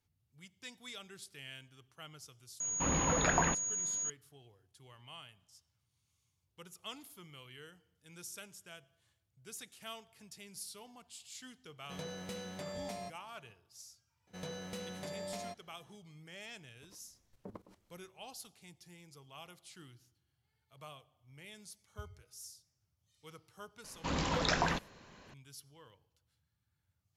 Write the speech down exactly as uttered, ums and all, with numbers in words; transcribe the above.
We think we understand the premise of this story. It's pretty straightforward to our minds. But it's unfamiliar in the sense that this account contains so much truth about who God is. It contains truth about who man is, but it also contains a lot of truth about man's purpose, or the purpose of life in this world.